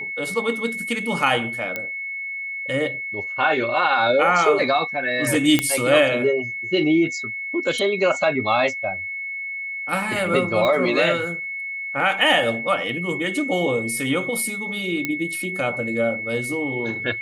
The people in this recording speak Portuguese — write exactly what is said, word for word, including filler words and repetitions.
Eu sou muito, muito daquele do raio, cara. É. Do raio? Ah, eu achei Ah, legal, cara. o É, como é Zenitsu, que é o nome é. dele? Zenitsu. Puta, achei ele engraçado demais, cara. Ah, é, Ele meu, meu dorme, né? problema. Ah, é, ó, ele dormia de boa. Isso aí eu consigo me, me identificar, tá ligado? Mas o.